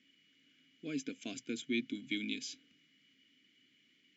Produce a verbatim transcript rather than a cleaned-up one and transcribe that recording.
What is the fastest way to Vilnius?